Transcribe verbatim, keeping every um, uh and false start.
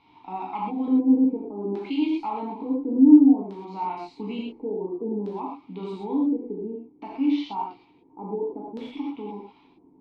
або вони не вичерпали необхідність, але ми просто не можемо зараз у військових умовах дозволити собі такий штат або таку структуру.